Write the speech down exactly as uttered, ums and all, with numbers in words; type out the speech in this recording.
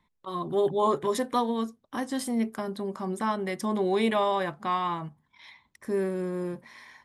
어, 뭐, 뭐, 멋있다고 해주시니까 좀 감사한데, 저는 오히려 약간 그